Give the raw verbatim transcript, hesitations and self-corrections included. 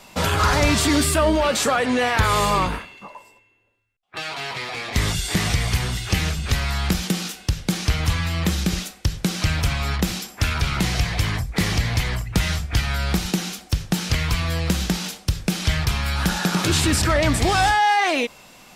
I hate you so much right now. She screams, wait!